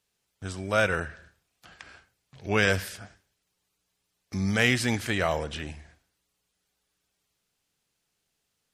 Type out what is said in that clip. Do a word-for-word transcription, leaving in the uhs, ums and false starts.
his letter with amazing theology,